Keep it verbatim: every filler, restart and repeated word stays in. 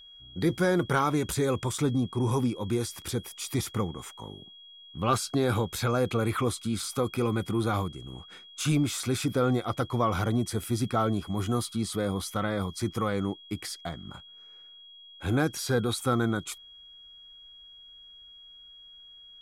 Dipén právě přijel poslední kruhový objezd před čtyřproudovkou. Vlastně ho přelétl rychlostí sto kilometrů za hodinu, čímž slyšitelně atakoval hranice fyzikálních možností svého starého Citroenu X M. Hned se dostane na čtyři...